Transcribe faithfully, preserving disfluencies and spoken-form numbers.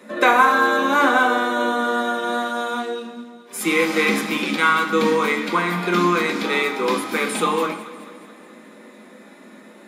Si el destinado encuentro entre dos personas